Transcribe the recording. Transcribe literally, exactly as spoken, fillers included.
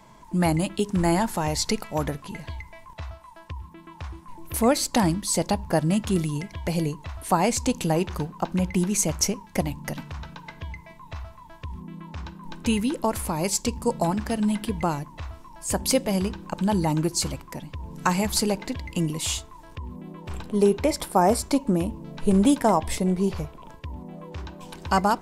मैंने एक नया फायर स्टिक ऑर्डर किया। फर्स्ट टाइम सेटअप करने के लिए पहले फायर स्टिक लाइट को अपने टीवी सेट से कनेक्ट करें। टीवी और फायर स्टिक को ऑन करने के बाद सबसे पहले अपना लैंग्वेज सिलेक्ट करें। I have selected English. Latest fire stick में हिंदी का ऑप्शन भी है। अब आप